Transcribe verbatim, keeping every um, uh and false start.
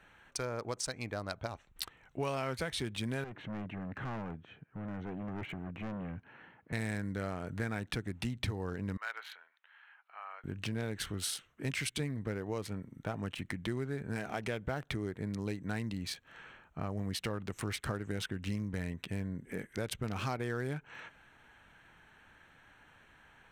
Uh, what sent you down that path? Well, I was actually a genetics major in college when I was at University of Virginia, and uh, then I took a detour into medicine. Uh, the genetics was interesting, but it wasn't that much you could do with it. And I got back to it in the late nineties uh, when we started the first cardiovascular gene bank, and it, that's been a hot area.